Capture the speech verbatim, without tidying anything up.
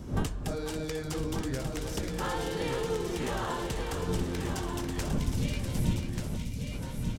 Hallelujah. Hallelujah.